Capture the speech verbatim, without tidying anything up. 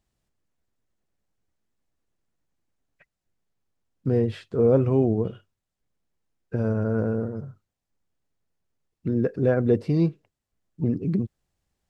ماشي، طب هل هو آه ل- لاعب لاتيني من الإجنبي؟